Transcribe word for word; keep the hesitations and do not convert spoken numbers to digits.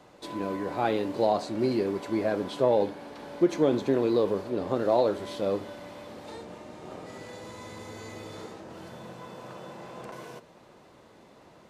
You know, your high-end glossy media, which we have installed, which runs generally over, you know, one hundred dollars or so.